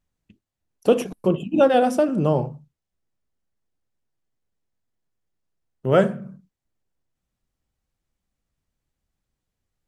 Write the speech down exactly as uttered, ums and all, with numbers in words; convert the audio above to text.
Toi, tu continues d'aller à la salle? Non. Ouais.